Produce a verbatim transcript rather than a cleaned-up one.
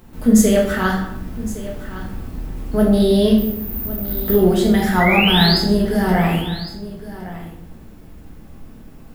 คุณเซฟคะคุณเซฟคะวันนี้วันนี้รู้ใช่ไหมคะว่ามาที่นี่เพื่ออะไร